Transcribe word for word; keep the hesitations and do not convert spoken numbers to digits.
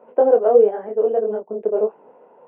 باستغرب أوي، أنا عايزة أقول لك إن أنا كنت باروح